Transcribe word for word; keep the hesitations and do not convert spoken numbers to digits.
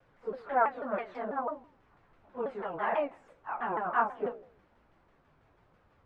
Subscribe to my channel. Would you like? I'll ask you.